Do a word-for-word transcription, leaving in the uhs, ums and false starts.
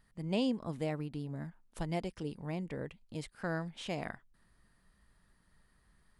The name of their redeemer, phonetically rendered, is Kerm Sher.